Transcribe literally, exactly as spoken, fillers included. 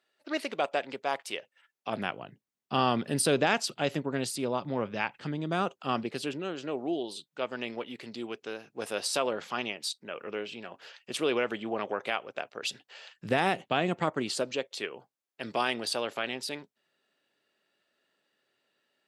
let me think about that and get back to you on that one. Um, and so that's, I think we're going to see a lot more of that coming about, um, because there's no, there's no rules governing what you can do with the, with a seller finance note, or there's, you know, it's really whatever you want to work out with that person. That buying a property subject to and buying with seller financing,